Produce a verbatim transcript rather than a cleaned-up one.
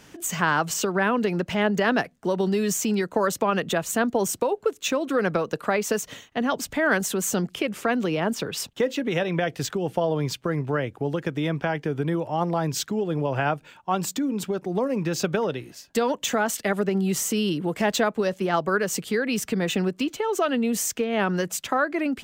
have surrounding the pandemic. Global News senior correspondent Jeff Semple spoke with children about the crisis and helps parents with some kid-friendly answers. Kids should be heading back to school following spring break. We'll look at the impact of the new online schooling will have on students with learning disabilities. Don't trust everything you see. We'll catch up with the Alberta Securities Commission with details on a new scam that's targeting people